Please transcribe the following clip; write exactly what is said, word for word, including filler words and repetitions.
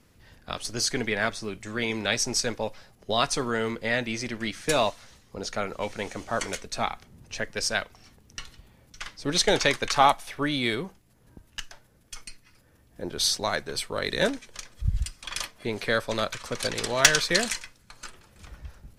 Uh, so this is going to be an absolute dream, nice and simple, lots of room, and easy to refill when it's got an opening compartment at the top. Check this out. So we're just going to take the top three U and just slide this right in, being careful not to clip any wires here.